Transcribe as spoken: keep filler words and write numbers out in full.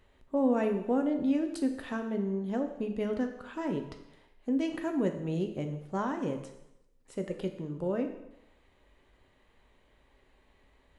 Oh, I wanted you to come and help me build a kite, and then come with me and fly it, said the kitten boy.